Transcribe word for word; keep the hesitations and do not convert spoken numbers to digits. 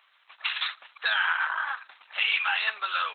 Ah, hey, my envelope.